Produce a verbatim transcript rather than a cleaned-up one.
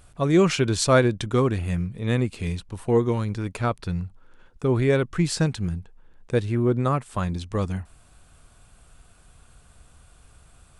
Alyosha decided to go to him in any case before going to the captain, though he had a presentiment that he would not find his brother.